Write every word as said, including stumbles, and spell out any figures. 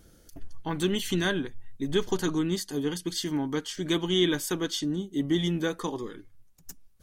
En demi-finale, les deux protagonistes avaient respectivement battu Gabriela Sabatini et Belinda Cordwell.